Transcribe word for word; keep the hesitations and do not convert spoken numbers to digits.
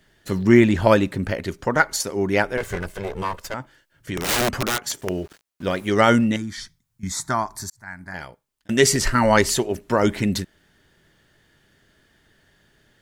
for really highly competitive products that are already out there for an affiliate marketer. For your own products, for like your own niche, you start to stand out. And this is how I sort of broke into